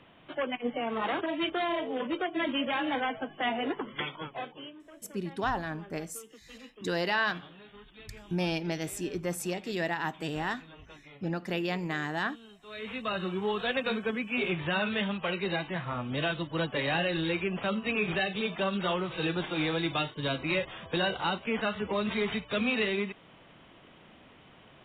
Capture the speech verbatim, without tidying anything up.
espiritual antes. Yo era, me, me decía, decía que yo era atea, yo no creía en nada. तो ऐसी बात होगी, वो होता है ना कभी कभी कि एग्जाम में हम पढ़ के जाते हैं, हाँ मेरा तो पूरा तैयार है, लेकिन something exactly comes out of syllabus, तो ये वाली बात हो जाती है। फिलहाल आपके हिसाब से कौन सी ऐसी कमी रहेगी